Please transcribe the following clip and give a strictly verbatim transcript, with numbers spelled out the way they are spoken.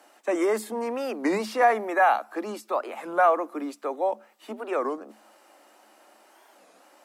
자, 예수님이 메시아입니다. 그리스도, 헬라어로 그리스도고 히브리어로는